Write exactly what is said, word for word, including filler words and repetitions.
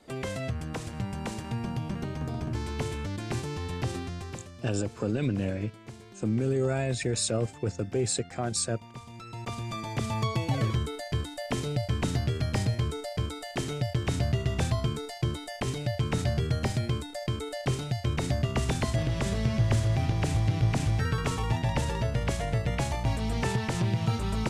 As a preliminary, familiarize yourself with a basic concept.